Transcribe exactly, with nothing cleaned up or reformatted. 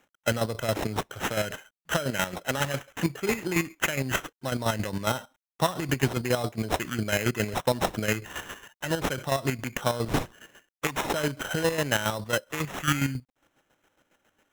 another person's preferred pronouns. And I have completely changed my mind on that, partly because of the arguments that you made in response to me, and also partly because it's so clear now that if you